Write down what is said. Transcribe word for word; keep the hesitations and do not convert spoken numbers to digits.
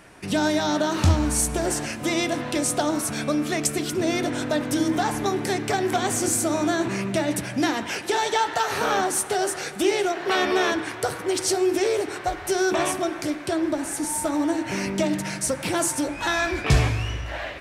Ja, ja, da hast es wieder, gehst aus und legst dich nieder, weil du weißt, man kriegt kein weißes ohne Geld, nein. Ja, ja, da hast es wieder, nein, nein, doch nicht schon wieder, weil du weißt, man kriegt kein weißes ohne Geld, so kannst du an.